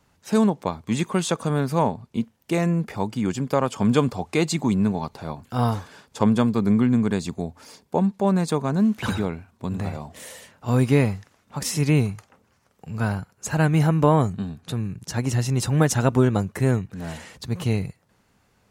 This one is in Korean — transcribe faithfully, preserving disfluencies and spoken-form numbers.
세훈 오빠, 뮤지컬 시작하면서 이 깬 벽이 요즘 따라 점점 더 깨지고 있는 것 같아요. 아. 점점 더 능글능글해지고 뻔뻔해져가는 비결 뭔가요? 네. 어, 이게 확실히 뭔가 사람이 한번 음. 좀 자기 자신이 정말 작아 보일 만큼 네. 좀 이렇게